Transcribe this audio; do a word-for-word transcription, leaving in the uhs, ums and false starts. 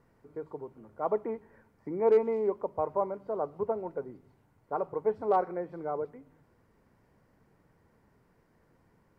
చేసుకోబోతున్నారు. కాబట్టి సింగరేణి యొక్క పర్ఫార్మెన్స్ చాలా అద్భుతంగా ఉంటుంది, చాలా ప్రొఫెషనల్ ఆర్గనైజేషన్. కాబట్టి